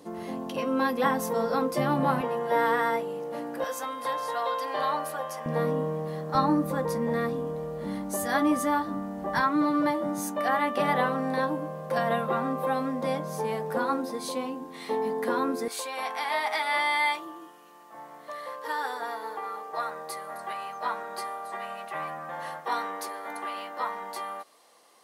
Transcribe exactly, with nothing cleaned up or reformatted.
Keep my glass full until morning light, cause I'm just holding on for tonight, on for tonight. Sun is up, I'm a mess, gotta get out now, gotta run from this. Here comes the shame, here comes the shame. Oh, one, two, three, one, two, three, drink. One, two, three, one, two.